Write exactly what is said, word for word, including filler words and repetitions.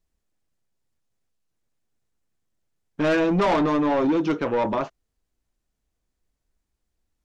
Eh, no, no, no, io giocavo a basket.